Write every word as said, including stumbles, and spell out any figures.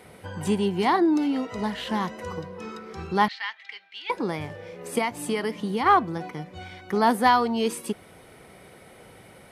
деревянную лошадку. Лошадка белая, вся в серых яблоках, глаза у нее стеклянные.